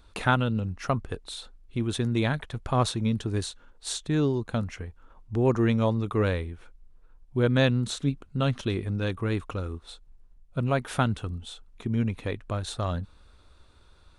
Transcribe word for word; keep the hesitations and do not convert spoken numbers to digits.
cannon and trumpets, he was in the act of passing into this still country, bordering on the grave, where men sleep nightly in their grave clothes, and like phantoms communicate by sign.